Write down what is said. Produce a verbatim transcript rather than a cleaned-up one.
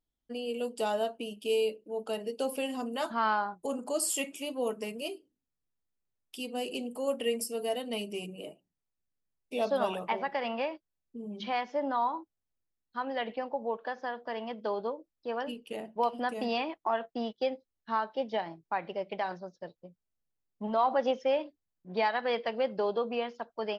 नहीं, ये लोग ज्यादा पी के वो कर दे तो फिर हम ना हाँ। उनको स्ट्रिक्टली बोल देंगे कि भाई इनको ड्रिंक्स वगैरह नहीं देनी है, क्लब सुनो वालों को। ऐसा करेंगे, हम्म। छह से नौ हम लड़कियों को वोडका सर्व करेंगे, दो दो केवल। ठीक है वो अपना ठीक है। पिए और पी के खा के जाएं, पार्टी करके डांस वांस करके। नौ बजे से ग्यारह बजे तक वे दो दो बियर सबको